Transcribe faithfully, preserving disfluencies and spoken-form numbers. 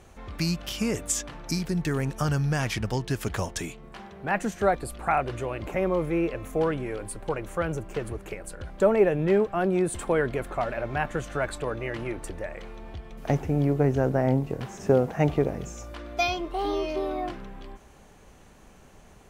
Be kids, even during unimaginable difficulty. Mattress Direct is proud to join K M O V and four U in supporting Friends of Kids with Cancer. Donate a new unused toy or gift card at a Mattress Direct store near you today. I think you guys are the angels, so thank you guys. Thank you.